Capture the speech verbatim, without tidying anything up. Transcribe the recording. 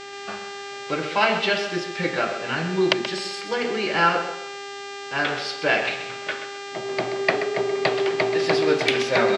But if I adjust this pickup and I move it just slightly out, out of spec, this is what it's going to sound like.